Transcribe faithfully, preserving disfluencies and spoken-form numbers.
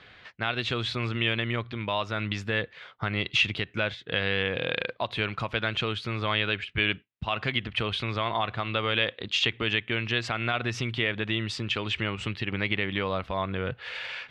Nerede çalıştığınızın bir önemi yok değil mi? Bazen bizde hani şirketler eee, atıyorum kafeden çalıştığın zaman ya da işte böyle parka gidip çalıştığın zaman arkanda böyle çiçek böcek görünce sen neredesin ki, evde değil misin, çalışmıyor musun tribine girebiliyorlar falan diye.